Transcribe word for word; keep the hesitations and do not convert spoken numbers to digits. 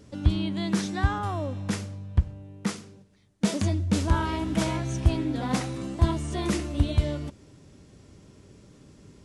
Die sind schlau. Wir sind die Weinbergskinder, das sind wir.